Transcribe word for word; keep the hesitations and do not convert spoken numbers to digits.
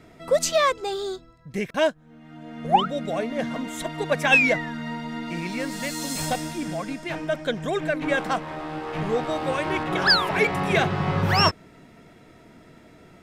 कुछ याद नहीं। देखा, रोबो बॉय ने हम सबको बचा लिया। एलियंस ने तुम सबकी बॉडी पे अपना कंट्रोल कर लिया था। रोबो बॉय ने क्या फाइट किया।